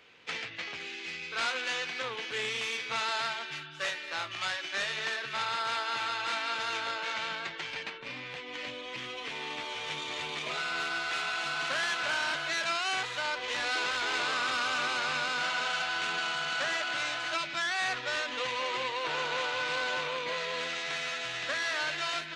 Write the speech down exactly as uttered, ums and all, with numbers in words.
Tra le nubi va senza mai fermare. Sembra che lo sappia, se ti sto per venuto.